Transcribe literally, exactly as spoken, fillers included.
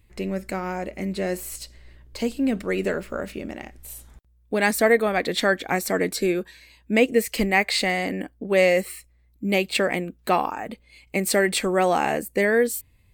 with God and just taking a breather for a few minutes. When I started going back to church, I started to make this connection with nature and God and started to realize there's